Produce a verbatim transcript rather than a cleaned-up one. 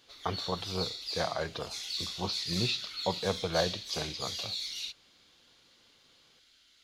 antwortete der Alte und wusste nicht, ob er beleidigt sein sollte.